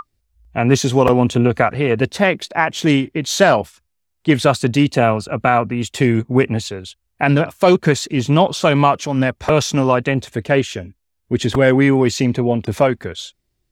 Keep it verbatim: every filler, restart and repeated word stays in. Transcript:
And this is what I want to look at here. The text actually itself gives us the details about these two witnesses. And the focus is not so much on their personal identification, which is where we always seem to want to focus.